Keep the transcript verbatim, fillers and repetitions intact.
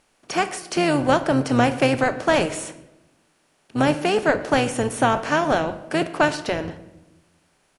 Text two. Welcome to my favorite place. My favorite place in Sao Paulo? Good question.